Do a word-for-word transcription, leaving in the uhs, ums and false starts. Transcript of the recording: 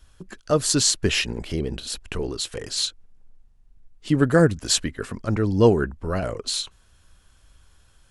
A look of suspicion came into Spatola's face. He regarded the speaker from under lowered brows.